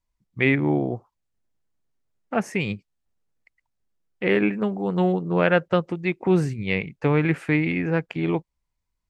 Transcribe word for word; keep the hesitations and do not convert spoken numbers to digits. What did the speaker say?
meio assim. Ele não, não, não era tanto de cozinha, então ele fez aquilo